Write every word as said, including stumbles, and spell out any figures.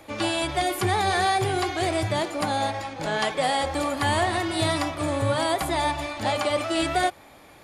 Kita selalu bertakwa pada Tuhan yang kuasa agar kita